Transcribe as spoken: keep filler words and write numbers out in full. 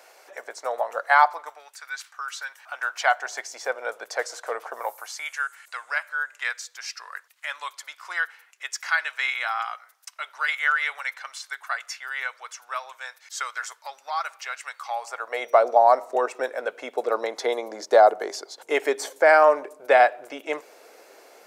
If it's no longer applicable to this person, under Chapter sixty-seven of the Texas Code of Criminal Procedure, the record gets destroyed. And look, to be clear, it's kind of a, um, a gray area when it comes to the criteria of what's relevant. So there's a lot of judgment calls that are made by law enforcement and the people that are maintaining these databases. If it's found that the information